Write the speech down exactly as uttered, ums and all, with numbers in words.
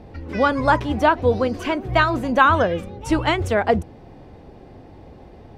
One lucky duck will win ten thousand dollars. To enter a